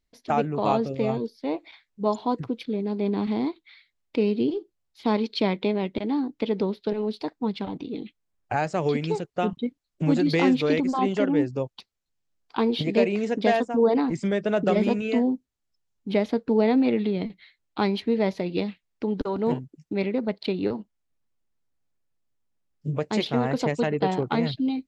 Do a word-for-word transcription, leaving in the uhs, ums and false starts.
ताल्लुकात बिकॉज तेरा होगा। उससे बहुत कुछ लेना देना है। तेरी सारी चैटे वैटे ना तेरे दोस्तों ने मुझ तक पहुंचा दी है। ऐसा हो ही ठीक नहीं है, सकता। कुछ कुछ मुझे जिस भेज अंश दो, की एक तू बात स्क्रीनशॉट करूं, भेज दो। अंश ये कर ही देख, नहीं सकता जैसा ऐसा, तू है ना, इसमें इतना दम ही जैसा नहीं है। तू जैसा तू है ना मेरे लिए, अंश भी वैसा ही है। तुम दोनों मेरे लिए बच्चे ही हो। बच्चे अंश ने कहाँ मेरे हैं, को छह सब कुछ साल ही तो बताया। छोटे हैं। अंश ने